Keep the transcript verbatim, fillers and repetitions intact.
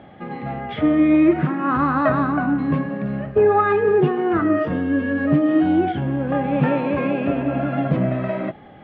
池塘鸳鸯戏水。